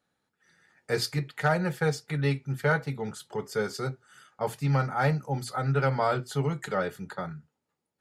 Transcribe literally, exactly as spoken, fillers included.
Es gibt keine festgelegten Fertigungsprozesse, auf die man ein ums andere Mal zurückgreifen kann.